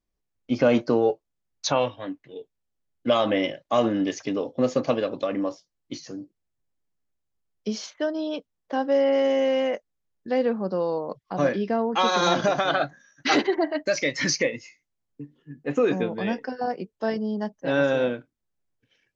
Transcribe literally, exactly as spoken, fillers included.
意外とチャーハンとラーメン合うんですけど、小夏さん食べたことあります一緒に？一緒に食べれるほど、あの、はい。胃が大きくないですね。ああ、あ、確かに確かに。いやそうですよもうおね。腹がいっぱいになっちゃいますね。うん。